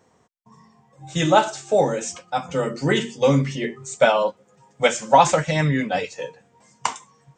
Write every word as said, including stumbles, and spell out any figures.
He left Forest after a brief loan spell with Rotherham United.